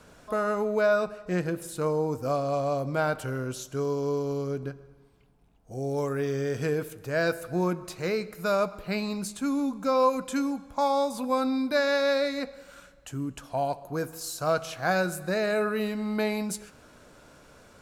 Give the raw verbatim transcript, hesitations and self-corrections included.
well, if so the matter stood. Or if death would take the pains to go to Paul's one day, to talk with such as there remains,